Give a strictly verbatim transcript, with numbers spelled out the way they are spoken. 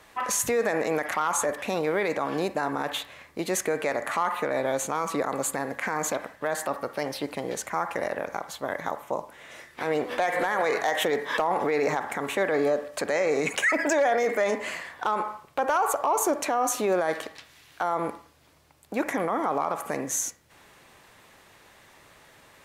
student in the class at King, you really don't need that much. You just go get a calculator. As long as you understand the concept, rest of the things you can use calculator. That was very helpful. I mean, back then we actually don't really have computer yet. Today you can do anything. Um, but that also tells you like um, you can learn a lot of things